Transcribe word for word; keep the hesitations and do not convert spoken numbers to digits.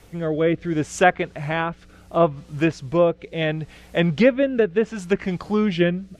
Our way through the second half of this book, and and given that this is the conclusion